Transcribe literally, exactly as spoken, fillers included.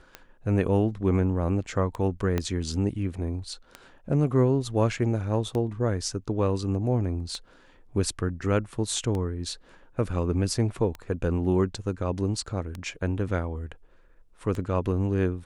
and the old women round the charcoal braziers in the evenings, and the girls washing the household rice at the wells in the mornings, whispered dreadful stories of how the missing folk had been lured to the goblin's cottage and devoured, for the goblin lived